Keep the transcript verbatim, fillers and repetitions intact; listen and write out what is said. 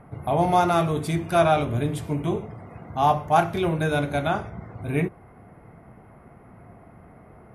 అవమానాలు చీత్కారాలు భరించుకుంటూ ఆ పార్టీలో ఉండేదానికన్నా రెండు